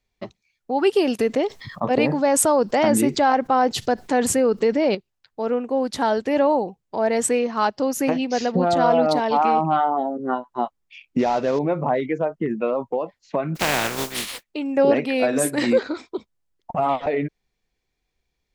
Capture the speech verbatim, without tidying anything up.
वो भी खेलते थे। पर ओके। एक वैसा होता है, हाँ ऐसे जी। चार पांच पत्थर से होते थे, और उनको उछालते रहो, और ऐसे हाथों से ही मतलब अच्छा, उछाल उछाल हाँ के। हाँ हाँ हाँ हाँ, याद है, वो मैं भाई के साथ खेलता था, बहुत फन था यार वो भी। Indoor like games. अलग ही। हाँ,